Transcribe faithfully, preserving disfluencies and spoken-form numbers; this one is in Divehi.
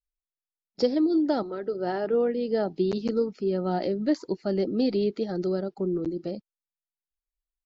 ޖެހެމުންދާ މަޑު ވައިރޯޅީގައި ބީހިލުން ފިޔަވާ އެއްވެސް އުފަލެއް މި ރީތި ހަނދުވަރަކުން ނުލިބޭ